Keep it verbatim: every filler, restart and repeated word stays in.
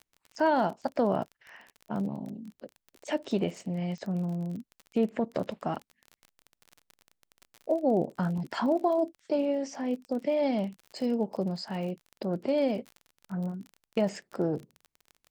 か、あとは、あの、茶器ですね。その、ティーポットとかを、あの、タオバオっていうサイトで、中国のサイトで、あの、安く